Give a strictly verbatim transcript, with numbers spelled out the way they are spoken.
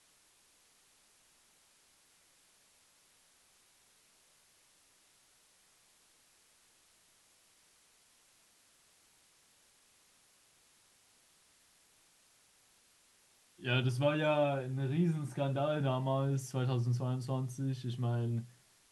Ja, das war ja ein Riesenskandal damals, zwanzig zweiundzwanzig. Ich meine,